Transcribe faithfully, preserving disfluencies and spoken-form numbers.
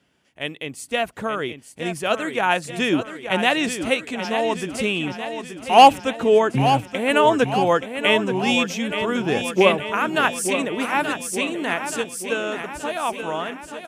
And, and Steph Curry and, and, Steph and these Curry, other guys and do, other guys and that is do. take control of the team off the court yeah. off the and court, on the court and, and the lead court, you through this. Well, and I'm not seeing that. We haven't seen that since the, the playoff run.